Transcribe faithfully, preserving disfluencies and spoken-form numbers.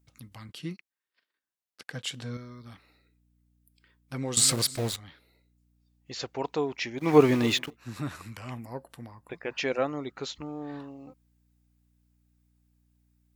банки, така че да, да, да може да се възползваме. И съпорта очевидно върви на изток. Да, малко по малко. Така че рано или късно